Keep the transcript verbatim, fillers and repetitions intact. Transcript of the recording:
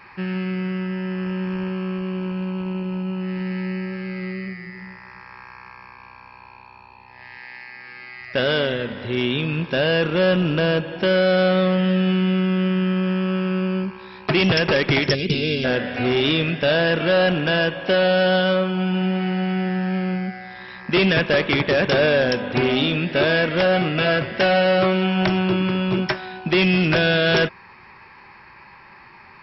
తధీం తరనతం దినతకిట తధీం తరనతం దినతకిట తధీం తరనతం దిన్న